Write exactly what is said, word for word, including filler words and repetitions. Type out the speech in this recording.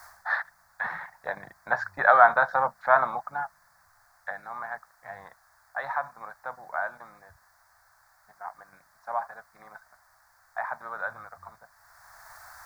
يعني ناس كتير قوي عندها سبب فعلا مقنع ان هم يهاجروا. يعني اي حد مرتبه اقل من من من سبعة آلاف جنيه مثلا، اي حد بيقبض اقل من الرقم ده